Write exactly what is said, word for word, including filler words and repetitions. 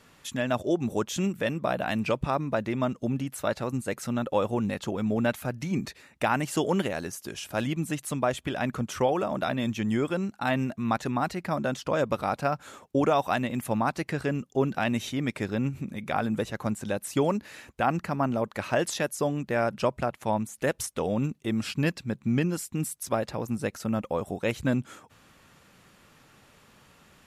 schnell nach oben rutschen, wenn beide einen Job haben, bei dem man um die zweitausendsechshundert Euro netto im Monat verdient. Gar nicht so unrealistisch. Verlieben sich zum Beispiel ein Controller und eine Ingenieurin, ein Mathematiker und ein Steuerberater oder auch eine Informatikerin und eine Chemikerin, egal in welcher Konstellation, dann kann man laut Gehaltsschätzung der Jobplattform Stepstone im Schnitt mit mindestens zweitausendsechshundert Euro rechnen.